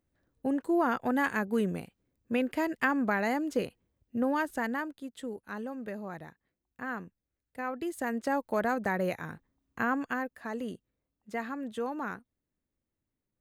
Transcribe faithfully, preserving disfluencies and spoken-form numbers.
ᱩᱱᱠᱩᱣᱟᱜ ᱚᱱᱟ ᱟᱹᱜᱩᱭ ᱢᱮ, ᱢᱮᱱᱠᱷᱟᱱ ᱟᱢ ᱵᱟᱰᱟᱭᱟᱢ ᱡᱮ ᱱᱚᱶᱟ ᱥᱟᱱᱟᱢ ᱠᱤᱪᱷᱩ ᱟᱞᱚᱢ ᱵᱮᱣᱦᱟᱨᱟ, ᱟᱢ ᱠᱟᱹᱣᱰᱤ ᱥᱟᱧᱪᱟᱣ ᱠᱚᱨᱟᱣ ᱫᱟᱲᱮᱭᱟᱜᱼᱟ ᱟᱢ ᱟᱨ ᱠᱷᱟᱹᱞᱤ ᱡᱟᱦᱟᱸᱢ ᱡᱚᱢᱟ